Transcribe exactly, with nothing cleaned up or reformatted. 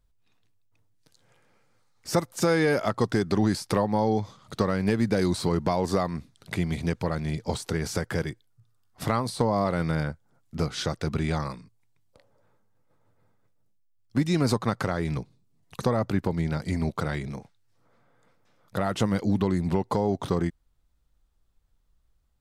Srdce je ako tie druhy stromov, ktoré nevydajú svoj balzam, kým ich neporaní ostrie sekery. François René de Chateaubriand. Vidíme z okna krajinu, ktorá pripomína inú krajinu. Kráčame údolím vlkov, ktorí